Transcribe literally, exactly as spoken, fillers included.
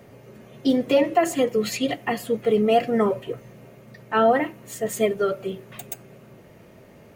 Intenta seducir a su primer novio, ahora sacerdote.